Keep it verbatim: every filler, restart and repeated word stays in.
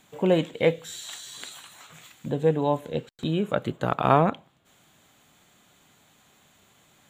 calculate x, the value of x if at theta a